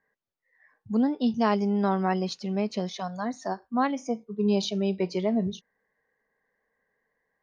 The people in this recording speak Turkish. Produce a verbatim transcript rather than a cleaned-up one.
Bunun ihlalini normalleştirmeye çalışanlarsa maalesef bugünü yaşamayı becerememiş